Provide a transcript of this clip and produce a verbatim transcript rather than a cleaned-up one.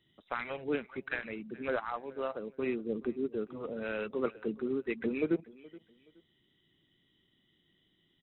saameyn weyn ku keenay degmada Caabud Waaq oo gobolka Galgaduud ee gobolka Galgaduud ee galmudug